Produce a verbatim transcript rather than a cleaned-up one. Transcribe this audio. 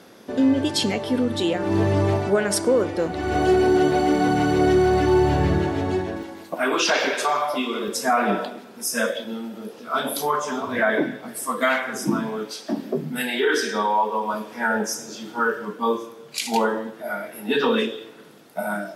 in medicina e chirurgia. Buon ascolto! I wish I could talk to you in Italian this afternoon, but unfortunately I, I forgot this language many years ago, although my parents, as you heard, were both born uh, in Italy. Uh,